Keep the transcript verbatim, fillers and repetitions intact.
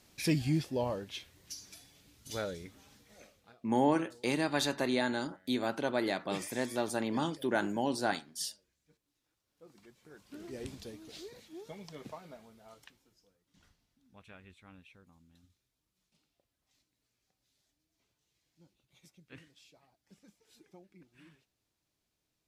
It's a youth large. Welly. Moore era vegetariana i va treballar pels drets dels animals durant molts anys. Yeah, you can take it. Someone's gonna find that one now. Watch out, he's trying his shirt on, man. No, you guys can put in a shot. Don't be weird.